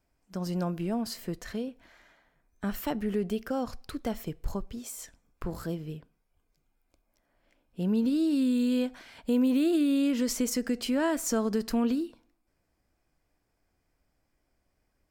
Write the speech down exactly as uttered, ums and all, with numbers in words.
dans une ambiance feutrée, un fabuleux décor tout à fait propice pour rêver. « Émilie, Émilie, je sais ce que tu as, sors de ton lit. »